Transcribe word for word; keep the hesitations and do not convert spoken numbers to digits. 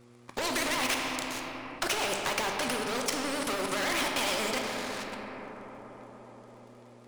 We'll be back. Okay, I got the Google to move over and